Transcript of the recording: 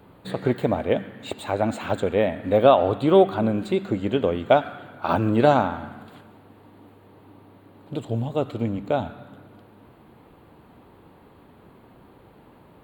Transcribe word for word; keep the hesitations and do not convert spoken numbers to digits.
그래서 그렇게 말해요. 십사 장 사 절에 내가 어디로 가는지 그 길을 너희가 아니라. 근데 도마가 들으니까